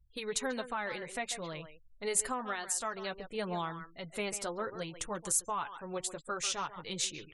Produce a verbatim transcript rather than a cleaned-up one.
He returned the fire ineffectually, and his comrades, starting up at the alarm, advanced alertly toward the spot from which the first shot had issued.